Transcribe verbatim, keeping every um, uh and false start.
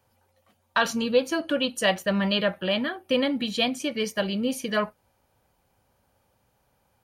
Els nivells autoritzats de manera plena tenen vigència des de l'inici del